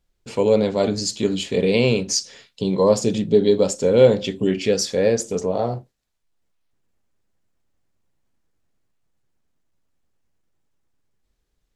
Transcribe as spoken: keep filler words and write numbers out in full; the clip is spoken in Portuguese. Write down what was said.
falou, né, vários estilos diferentes, quem gosta de beber bastante, curtir as festas lá.